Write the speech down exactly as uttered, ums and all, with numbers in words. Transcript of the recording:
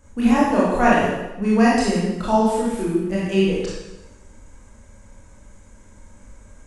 We had no credit. We went in, called for food, and ate it.